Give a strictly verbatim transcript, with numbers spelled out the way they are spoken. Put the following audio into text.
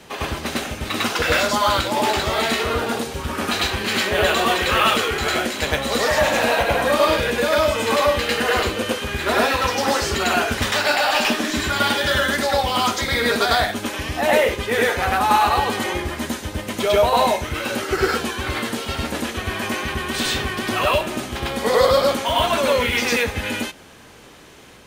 Hey, here, jump off. Nope. I'm gonna go get you.